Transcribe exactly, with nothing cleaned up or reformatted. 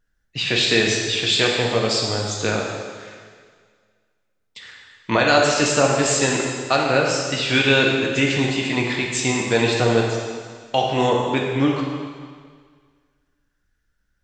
Ich verstehe es. Ich verstehe auf jeden Fall, was du meinst. Ja. Meine Ansicht ist da ein bisschen anders. Ich würde definitiv in den Krieg ziehen, wenn ich damit auch nur mit null